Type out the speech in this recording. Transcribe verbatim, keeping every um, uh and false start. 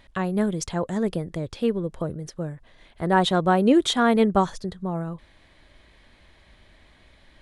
I noticed how elegant their table appointments were, and I shall buy new china in Boston tomorrow.